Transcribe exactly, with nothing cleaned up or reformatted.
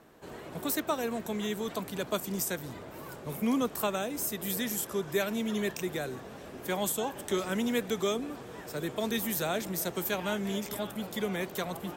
Donc on ne sait pas réellement combien il vaut tant qu'il n'a pas fini sa vie. Donc nous, notre travail, c'est d'user jusqu'au dernier millimètre légal. Faire en sorte qu'un millimètre de gomme, ça dépend des usages, mais ça peut faire vingt mille, trente mille kilomètres, quarante mille